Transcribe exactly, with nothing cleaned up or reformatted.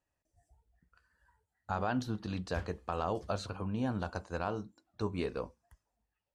Abans d'utilitzar aquest palau es reunia en la catedral d'Oviedo.